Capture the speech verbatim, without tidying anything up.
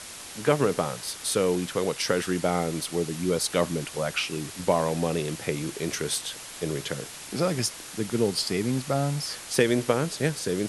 government bonds. So you talk about treasury bonds where the U S government will actually borrow money and pay you interest in return. Is that like a, the good old savings bonds? Savings bonds, yeah, savings